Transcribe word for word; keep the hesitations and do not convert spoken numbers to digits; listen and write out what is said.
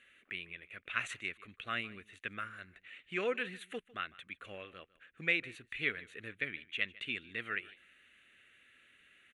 Being in a capacity of complying with his demand, he ordered his footman to be called up, who made his appearance in a very genteel livery.